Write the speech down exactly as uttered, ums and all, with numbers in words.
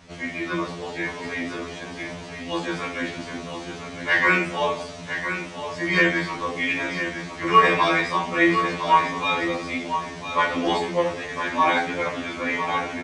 Background falls, background falls, severe episodes of giddiness. You do an M R I, some brain is morning, but the most important thing is M R I is very important.